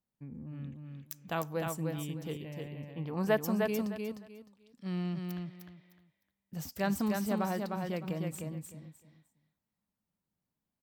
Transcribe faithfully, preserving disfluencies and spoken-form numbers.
da wo es in, in, in die Umsetzung geht. geht. Das Ganze das muss ich aber halt, halt ergänzen. ergänzen.